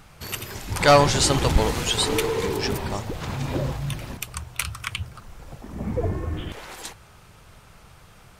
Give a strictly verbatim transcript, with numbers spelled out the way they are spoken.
Kámo, že jsem to položil, že jsem to použil, kámo.